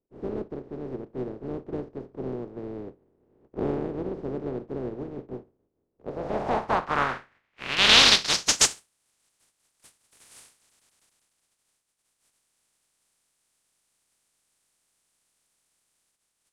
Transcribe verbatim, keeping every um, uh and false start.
son atracciones divertidas, no crees que es como de, eh, vamos a ver la aventura de Winnie Pooh. O sea, sí está, pero...